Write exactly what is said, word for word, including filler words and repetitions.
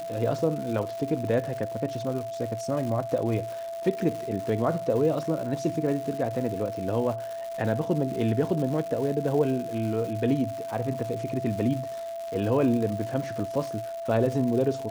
هي اصلا لو تفتكر بدايتها كانت ما كانتش اسمها دروس خصوصيه، كانت اسمها مجموعات تقويه. فكره المجموعات التقويه اصلا انا نفس الفكره دي ترجع تاني دلوقتي، اللي هو انا باخد مج... اللي بياخد مجموعه تقويه ده ده هو البليد. عارف انت فكره البليد اللي هو اللي ما بيفهمش في الفصل، فلازم مدرس